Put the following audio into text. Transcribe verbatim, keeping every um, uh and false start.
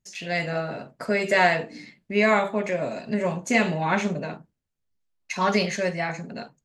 之类的，可以在 V R 或者那种建模啊什么的，场景设计啊什么的。